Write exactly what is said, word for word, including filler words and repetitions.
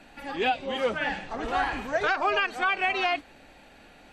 Yeah, we do. Are we talking break? Uh, hold on, it's not ready yet.